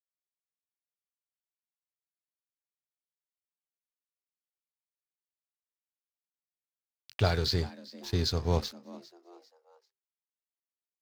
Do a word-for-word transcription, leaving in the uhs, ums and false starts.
Claro, sí. Sí, sos vos.